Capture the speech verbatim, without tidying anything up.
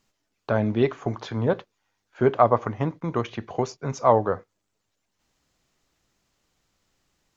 Dein Weg funktioniert, führt aber von hinten durch die Brust ins Auge.